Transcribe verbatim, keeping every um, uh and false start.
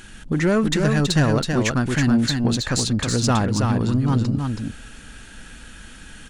We drove we to, drove the to the hotel at which my friend was accustomed to reside when he was in London. London.